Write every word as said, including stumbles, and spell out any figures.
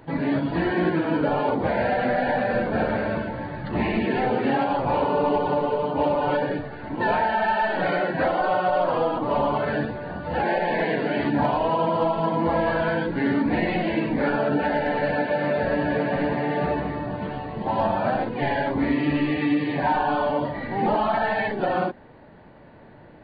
Into the weather, wheel your ho, boys, let her go, boys, sailing homeward to Minga Land. What can we have? Why the